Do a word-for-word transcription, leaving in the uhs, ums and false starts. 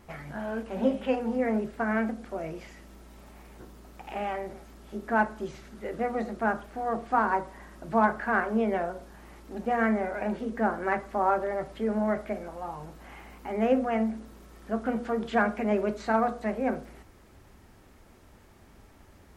Okay. And he came here and he found a place, and he got these, there was about four or five of our kind, you know, down there, and he got my father and a few more came along. And they went looking for junk, and they would sell it to him.